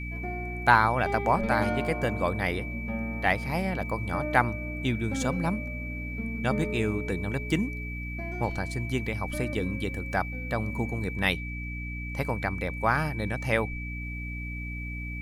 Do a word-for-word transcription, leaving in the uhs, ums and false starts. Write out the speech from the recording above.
Tao là tao bó tay với cái tên gọi này. Đại khái là con nhỏ Trâm yêu đương sớm lắm. Nó biết yêu từ năm lớp chín, một thằng sinh viên đại học xây dựng về thực tập trong khu công nghiệp này. Thấy con Trâm đẹp quá nên nó theo.